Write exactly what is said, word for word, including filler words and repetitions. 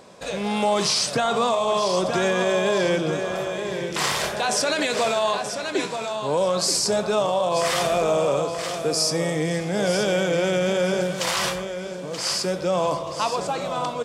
مجتبی دل دستا نمیاد بالا غصه دارد به سینه صدا